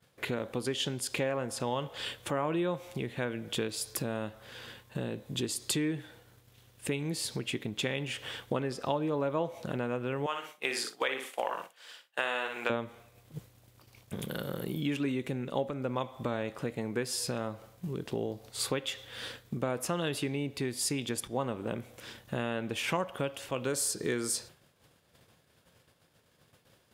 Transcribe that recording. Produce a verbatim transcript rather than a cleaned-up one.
uh, position, scale, and so on. For audio, you have just uh, uh, just two things which you can change. One is audio level, and another one is waveform. And uh, uh, usually you can open them up by clicking this uh, little switch, but sometimes you need to see just one of them. And the shortcut for this is